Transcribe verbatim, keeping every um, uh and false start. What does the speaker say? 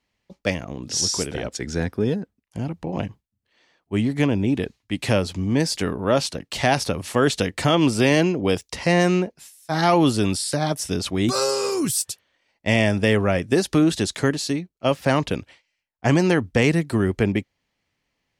bound liquidity That's up. That's exactly it. Attaboy. Well, you're going to need it because Mister Rusta Casta Versta comes in with ten thousand sats this week. Boost! And they write, this boost is courtesy of Fountain. I'm in their beta group, and because